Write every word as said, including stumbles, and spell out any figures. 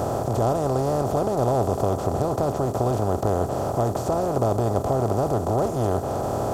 Johnny and Leanne Fleming and all the folks from Hill Country Collision Repair are excited about being a part of another great year